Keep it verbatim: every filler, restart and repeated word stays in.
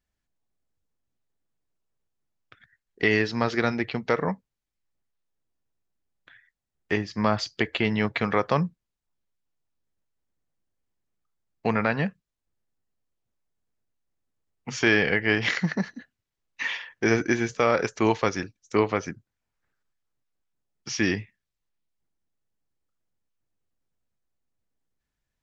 ¿Es más grande que un perro? ¿Es más pequeño que un ratón? ¿Una araña? Sí, ok. Ese, ese estaba, estuvo fácil, estuvo fácil. Sí,